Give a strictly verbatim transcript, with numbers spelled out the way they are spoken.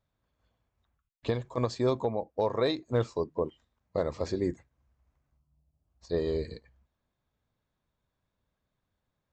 ¿Quién es conocido como O Rey en el fútbol? Bueno, facilita. Sí,